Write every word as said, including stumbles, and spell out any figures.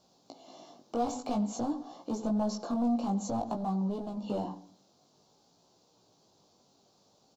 Breast cancer is the most common cancer among women here.